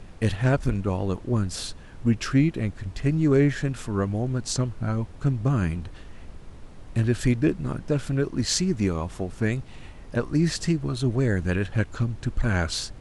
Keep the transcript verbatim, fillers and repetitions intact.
It happened all at once. Retreat and continuation for a moment somehow combined. And if he did not definitely see the awful thing, at least he was aware that it had come to pass.